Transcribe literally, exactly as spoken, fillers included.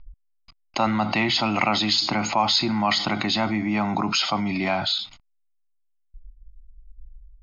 Tanmateix, el registre fòssil mostra que ja vivia en grups familiars.